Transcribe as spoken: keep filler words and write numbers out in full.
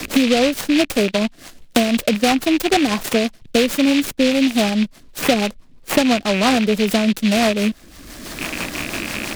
He rose from the table, and, advancing to the master, basin and spoon in hand, said, somewhat alarmed at his own temerity,